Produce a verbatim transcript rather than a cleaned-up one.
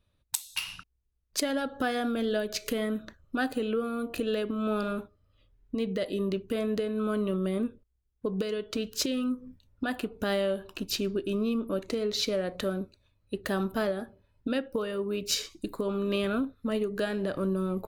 Cal apaya me loc ken ma kilwongo ki leb munu ni The Independence Monument obedo tic cing ma kipayo kicibo inyim otel Sheraton i Kampala me poyo wic i kom nino ma Uganda onongo